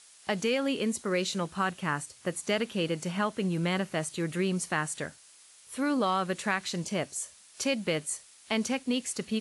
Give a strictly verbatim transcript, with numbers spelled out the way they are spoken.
a daily inspirational podcast that's dedicated to helping you manifest your dreams faster. Through law of attraction tips, tidbits, and techniques to people